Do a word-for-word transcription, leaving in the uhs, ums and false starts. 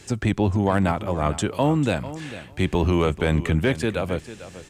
of people who are not allowed to own them, people who have been convicted of a